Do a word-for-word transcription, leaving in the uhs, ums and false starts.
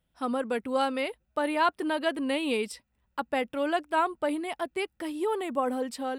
हमर बटुआमे पर्याप्त नगद नहि अछि आ पेट्रोलक दाम पहिने एतेक कहियो नहि बढ़ल छल।